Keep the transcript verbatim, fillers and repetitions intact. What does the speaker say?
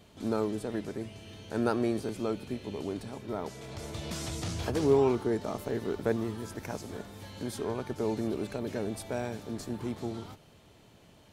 No is everybody, and that means there's loads of people that are willing to help you out. I think we all agree that our favourite venue is the Casimir. It was sort of like a building that was kind of going spare, and some people